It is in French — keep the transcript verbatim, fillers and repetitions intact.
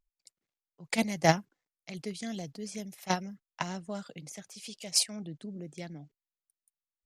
Au Canada, elle devient la deuxième femme à avoir une certification de double diamant.